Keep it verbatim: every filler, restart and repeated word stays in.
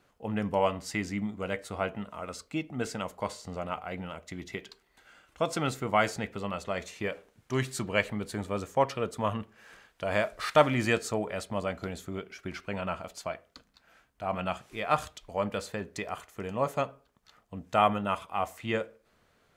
um den Bauern C sieben überdeckt zu halten, aber das geht ein bisschen auf Kosten seiner eigenen Aktivität. Trotzdem ist es für Weiß nicht besonders leicht, hier durchzubrechen bzw. Fortschritte zu machen. Daher stabilisiert Zhou erstmal sein Königsflügel, spielt Springer nach F zwei. Dame nach E acht, räumt das Feld D acht für den Läufer und Dame nach A vier